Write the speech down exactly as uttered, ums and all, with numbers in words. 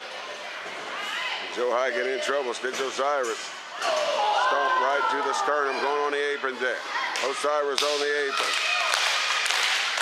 Joe High getting in trouble. Stitch Osiris. Stomp right to the sternum, going on the apron there. Osiris on the apron.